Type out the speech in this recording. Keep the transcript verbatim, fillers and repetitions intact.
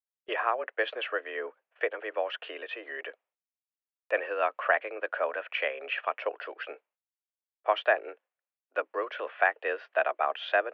I Harvard Business Review finder vi vores kilde til Jytte. Den hedder Cracking the Code of Change fra to tusind. Påstanden: The brutal fact is that about seven